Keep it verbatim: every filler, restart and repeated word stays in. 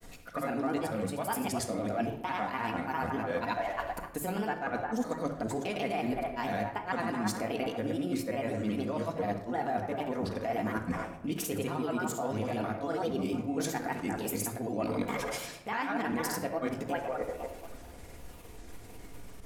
Uskottavuus edellyttää ministeriöiden johtajat tulevat perustelemaan, miksi hallitusohjelma toimii kuussa strategisesta huonoa. Tähän mennessä te voitte